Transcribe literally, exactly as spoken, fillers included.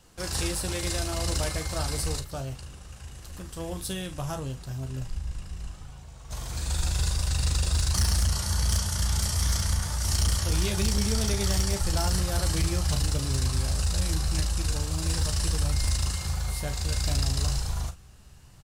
छः से लेके जाना और बाई ट्रैक्टर आगे से उठता है, कंट्रोल से बाहर हो जाता है मतलब। तो ये अगली वीडियो में लेके जाएंगे, फिलहाल नहीं यार वीडियो खत्म करनी पड़ेगी यार, इंटरनेट की प्रॉब्लम है मेरे वक्त की, तो भाई सेट करते हैं मामला।